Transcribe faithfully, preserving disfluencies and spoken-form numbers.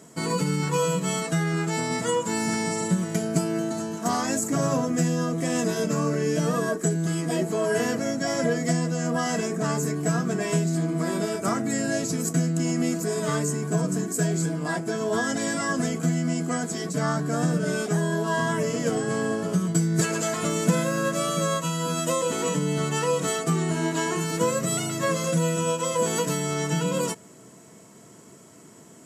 Ice cold milk and an Oreo cookie, they forever go together. What a classic combination. When a dark delicious cookie meets an icy cold sensation, like the one and only creamy crunchy chocolate Oreo.